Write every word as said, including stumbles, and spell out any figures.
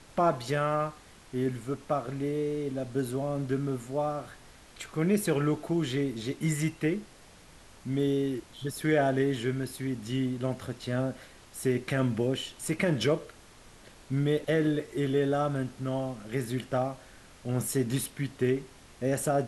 pas bien, il veut parler, il a besoin de me voir. Tu connais, sur le coup, j'ai j'ai hésité, mais je suis allé, je me suis dit, l'entretien, c'est qu'un boss, c'est qu'un job, mais elle, elle est là maintenant, résultat, on s'est disputé, et ça a